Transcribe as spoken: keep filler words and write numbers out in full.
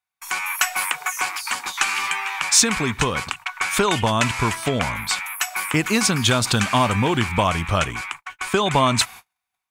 Simply put, Filbond performs. It isn't just an automotive body putty. Filbond's